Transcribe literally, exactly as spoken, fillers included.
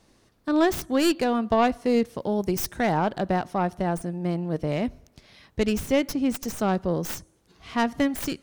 Unless we go and buy food for all this crowd, about five thousand men were there. But he said to his disciples, have them sit